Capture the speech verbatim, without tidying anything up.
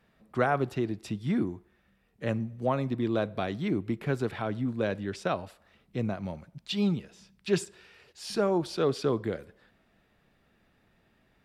gravitated to you and wanting to be led by you because of how you led yourself in that moment. Genius. Just so, so, so good.